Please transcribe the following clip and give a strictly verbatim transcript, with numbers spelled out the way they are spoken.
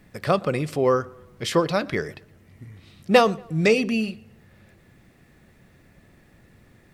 the company for a short time period. Now, maybe